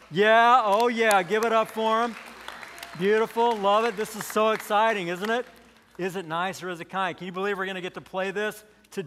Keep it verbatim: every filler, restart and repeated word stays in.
Yeah, oh yeah, give it up for them. Beautiful, love it. This is so exciting, isn't it? Is it nice or is it kind? Can you believe we're going to get to play this